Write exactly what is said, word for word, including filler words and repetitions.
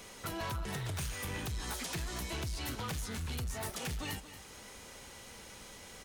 I could do the things she wants and things I think with